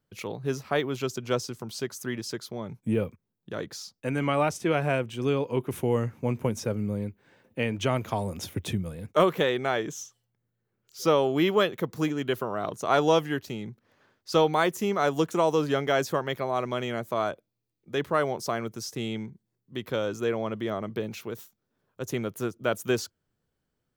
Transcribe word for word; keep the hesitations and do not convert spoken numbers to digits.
Mitchell. His height was just adjusted from six three to six one. Yep. Yikes. And then my last two, I have Jahlil Okafor, one point seven million dollars, and John Collins for two million dollars. Okay, nice. So we went completely different routes. I love your team. So my team, I looked at all those young guys who aren't making a lot of money, and I thought they probably won't sign with this team because they don't want to be on a bench with a team that's that's this